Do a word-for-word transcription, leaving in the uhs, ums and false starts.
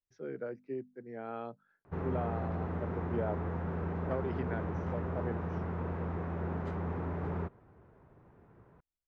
era el que tenía como la, la propiedad, la original, exactamente.